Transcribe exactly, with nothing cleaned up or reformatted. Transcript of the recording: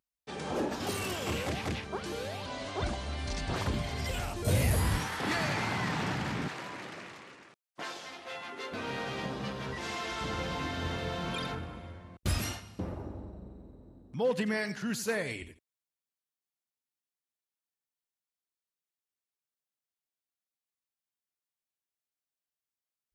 Multi-Man Crusade.